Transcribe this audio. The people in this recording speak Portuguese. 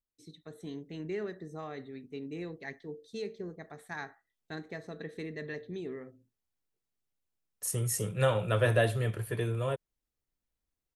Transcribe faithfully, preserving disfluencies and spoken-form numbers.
Se, tipo assim, entendeu o episódio, entendeu aqui, o que aquilo quer passar, tanto que a sua preferida é Black Mirror. Sim, sim. Não, na verdade, minha preferida não é